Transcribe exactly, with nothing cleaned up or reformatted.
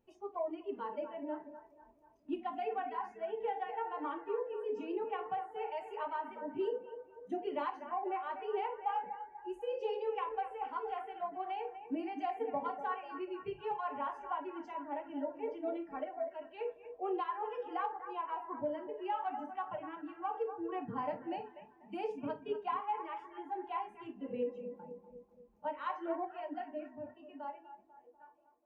इसको तोड़ने की बातें करना, ये कतई बर्दाश्त नहीं किया जाएगा। मैं मानती हूँ कि जे एन यू कैंपस से ऐसी आवाजें उठी जो कि राजभवन में आती है, पर इसी जे एन यू कैंपस से हम जैसे लोगों ने, मेरे जैसे बहुत सारे ए बी वी पी के और राष्ट्रवादी विचारधारा के लोग हैं जिन्होंने खड़े होकर के उन नारों के खिलाफ अपनी आवाज को बुलंद किया, और जिसका परिणाम ये हुआ कि पूरे भारत में देशभक्ति क्या है, नेशनलिज्म क्या है, इसकी एक डिबेट जीत पाई। और आज लोगों के अंदर देशभक्ति के बारे में